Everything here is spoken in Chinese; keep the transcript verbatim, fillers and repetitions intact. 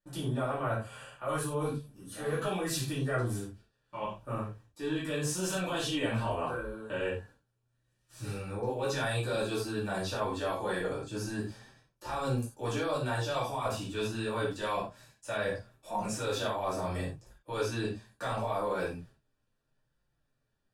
订饮料，他们还会说可以跟我们一起订这样子。哦，嗯，就是跟师生关系良好啦。对对对。嗯，我我讲一个就是南校比较会的，就是他们，我觉得南校的话题就是会比较在黄色笑话上面，或者是干话会很